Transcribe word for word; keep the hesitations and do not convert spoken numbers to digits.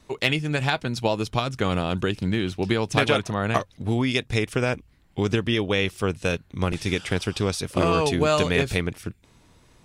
anything that happens while this pod's going on, breaking news, we'll be able to talk now, John, about it tomorrow night. Are, will we get paid for that? Would there be a way for that money to get transferred to us if we oh, were to well, demand if, payment for...